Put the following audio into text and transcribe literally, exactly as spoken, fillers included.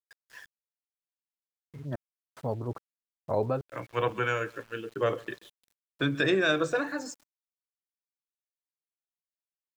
مبروك، عقبال. ربنا يكمل له كده على خير. انت ايه بس انا حاسس